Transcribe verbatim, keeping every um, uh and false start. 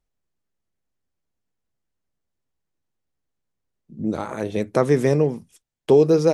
A gente tá vivendo todas